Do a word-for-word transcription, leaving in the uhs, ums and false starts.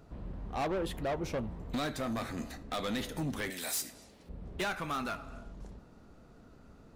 Aber ich glaube schon. Weitermachen, aber nicht umbringen lassen. Ja, Commander.